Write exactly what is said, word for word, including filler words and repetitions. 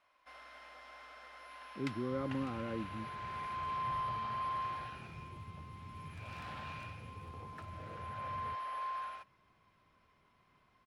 Ejò rá mọ́ ara igi.